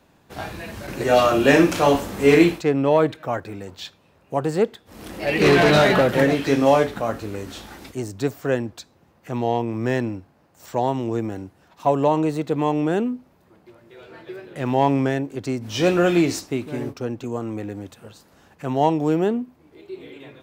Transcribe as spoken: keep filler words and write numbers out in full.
Yeah, length of arytenoid cartilage. What is it? Arytenoid cartilage. Arytenoid cartilage is different among men from women. How long is it among men? Among men, it is generally speaking twenty-one millimeters. Among women?